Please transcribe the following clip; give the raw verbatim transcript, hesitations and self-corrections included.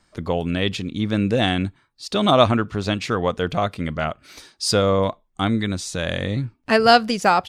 the Golden Age, and even then, still not one hundred percent sure what they're talking about. So I'm going to say... I love these op-